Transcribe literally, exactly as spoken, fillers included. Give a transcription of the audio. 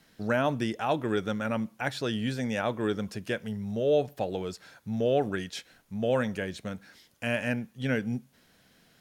around the algorithm, and I'm actually using the algorithm to get me more followers, more reach, more engagement. And, and you know,